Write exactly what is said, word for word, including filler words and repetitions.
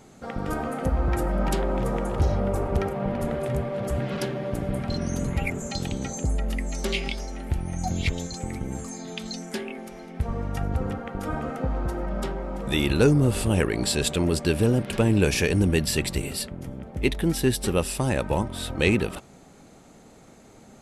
The Loma firing system was developed by Löscher in the mid sixties. It consists of a firebox made of